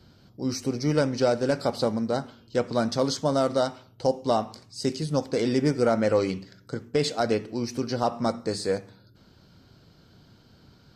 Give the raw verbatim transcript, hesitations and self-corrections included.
Uyuşturucuyla mücadele kapsamında yapılan çalışmalarda toplam sekiz nokta elli bir gram eroin, kırk beş adet uyuşturucu hap maddesi,